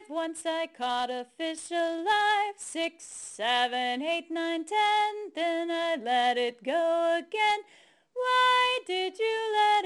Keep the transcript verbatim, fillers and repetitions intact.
Once I caught a fish alive, six, seven, eight, nine, ten, then I let it go again. Why did you let